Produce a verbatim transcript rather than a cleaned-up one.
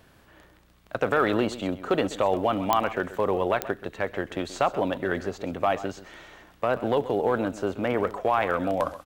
At the very least, you could install one monitored photoelectric detector to supplement your existing devices, but local ordinances may require more.